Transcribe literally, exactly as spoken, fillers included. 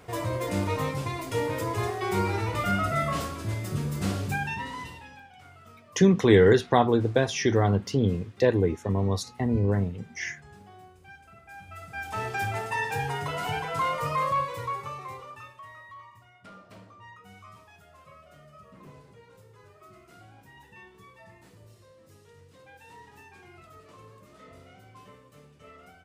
Tomb Clearer is probably the best shooter on the team, deadly from almost any range.